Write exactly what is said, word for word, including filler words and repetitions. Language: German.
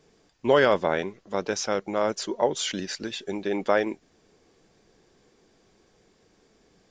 Neuer Wein war deshalb nahezu ausschließlich in den Wein